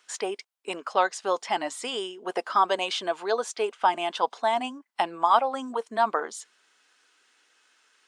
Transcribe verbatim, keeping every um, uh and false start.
State in Clarksville, Tennessee, with a combination of real estate financial planning and modeling with numbers.